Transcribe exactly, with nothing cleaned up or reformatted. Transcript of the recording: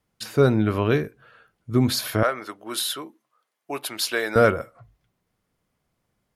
Ta n lebɣi d umsefham deg wussu ur ttmeslayen ara.